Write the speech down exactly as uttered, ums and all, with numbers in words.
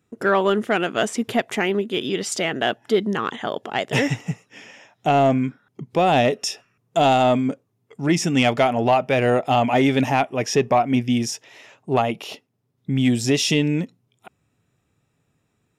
girl in front of us who kept trying to get you to stand up did not help either. um, but um, recently I've gotten a lot better. Um, I even have, like Sid bought me these like musician